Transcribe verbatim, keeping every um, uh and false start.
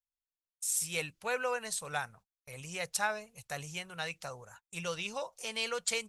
Si el pueblo venezolano elige a Chávez, está eligiendo una dictadura. Y lo dijo en el ochenta